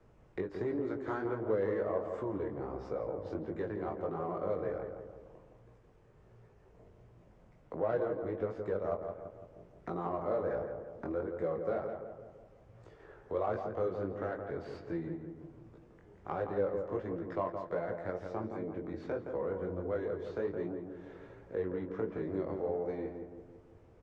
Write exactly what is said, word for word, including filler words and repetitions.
It seems a kind of way of fooling ourselves into getting up an hour earlier. Why don't we just get up an hour earlier and let it go at that? Well, I suppose in practice the idea of putting the clocks back has something to be said for it in the way of saving a reprinting of all the